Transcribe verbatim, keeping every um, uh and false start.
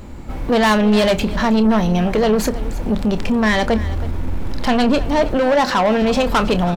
เวลามันมีอะไรผิดพลาดนิดหน่อยเงี้ยมันก็จะรู้สึกหงุดหงิดขึ้นมาแล้วก็ทั้งๆที่ถ้ารู้แหละค่ะว่ามันไม่ใช่ความผิดของ